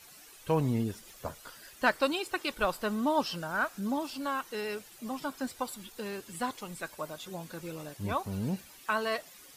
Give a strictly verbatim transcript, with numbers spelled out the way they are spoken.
to nie jest tak. Tak, to nie jest takie proste. Można, można, y, można w ten sposób y, zacząć zakładać łąkę wieloletnią, mhm. ale